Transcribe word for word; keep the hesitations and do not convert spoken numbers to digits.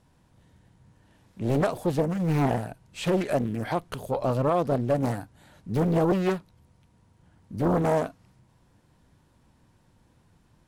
لنأخذ منها شيئا يحقق أغراضا لنا دنيوية دون